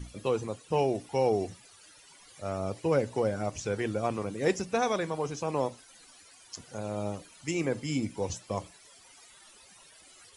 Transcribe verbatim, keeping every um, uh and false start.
ja toisena Toukou, ää, Toekoe F C, Ville Annonen. Ja itse asiassa tähän väliin mä voisin sanoa ää, viime viikosta,